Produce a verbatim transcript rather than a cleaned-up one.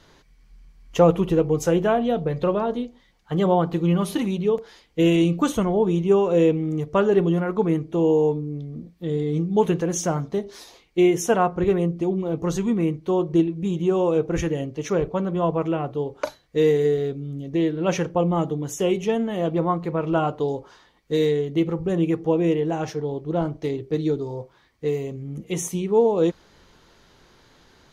Ciao a tutti da Bonsai Italia, bentrovati. Andiamo avanti con i nostri video e in questo nuovo video ehm, parleremo di un argomento eh, molto interessante e sarà praticamente un proseguimento del video eh, precedente, cioè quando abbiamo parlato eh, del Lacer palmatum sei gen e abbiamo anche parlato eh, dei problemi che può avere l'acero durante il periodo eh, estivo. E